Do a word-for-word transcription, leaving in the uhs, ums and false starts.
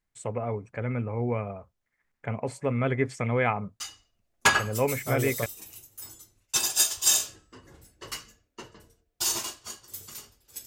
بقى والكلام اللي هو كان اصلا ملغي في ثانويه عامه، كان اللي هو مش ايوه ملغي كان. صح.